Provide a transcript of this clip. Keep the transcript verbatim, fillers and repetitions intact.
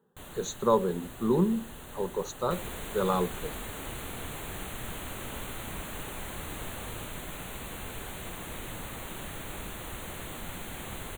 Es troben l'un al costat de l'altre.